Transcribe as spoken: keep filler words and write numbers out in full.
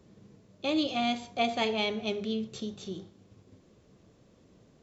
N A S S I M and B T T